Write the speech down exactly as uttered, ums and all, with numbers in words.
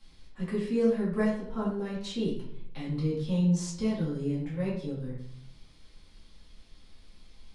I could feel her breath upon my cheek, and it came steadily and regular.